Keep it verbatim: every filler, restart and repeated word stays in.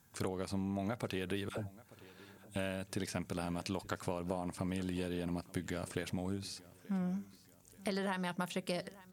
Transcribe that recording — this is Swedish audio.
fråga som många partier driver. Eh, till exempel det här med att locka kvar barnfamiljer genom att bygga fler småhus. Mm. Eller det här med att man försöker